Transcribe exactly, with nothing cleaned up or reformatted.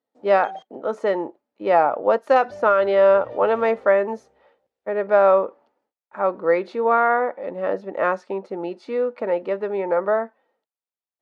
Yeah, listen, yeah. What's up, Sonia? One of my friends read about how great you are and has been asking to meet you. Can I give them your number?